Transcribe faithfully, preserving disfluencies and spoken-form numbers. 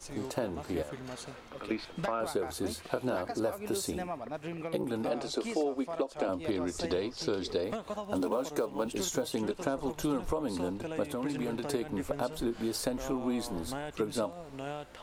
ten p m Police and fire services have now left the scene. England enters a four-week lockdown period today, Thursday, and the Welsh Government is stressing that travel to and from England must only be undertaken for absolutely essential reasons, for example.